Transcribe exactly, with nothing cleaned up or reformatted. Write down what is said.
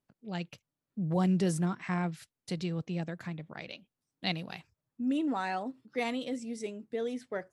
Like one does not have to deal with the other kind of writing. Anyway. Meanwhile, Granny is using Billy's work